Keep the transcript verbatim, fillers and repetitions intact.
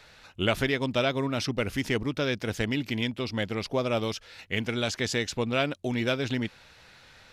La feria contará con una superficie bruta de trece mil quinientos metros cuadrados, entre las que se expondrán unidades limitadas